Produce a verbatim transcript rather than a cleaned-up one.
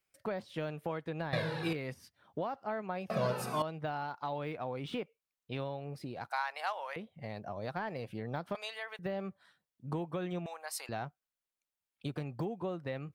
question for tonight is, what are my thoughts on the Aoi Aoi ship? Yung si Akane Aoi and Aoi Akane. If you're not familiar with them, Google nyo muna sila. You can Google them